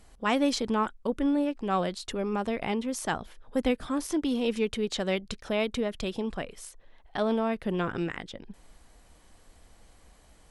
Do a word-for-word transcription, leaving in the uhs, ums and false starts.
why they should not openly acknowledge to her mother and herself what their constant behavior to each other declared to have taken place, Eleanor could not imagine.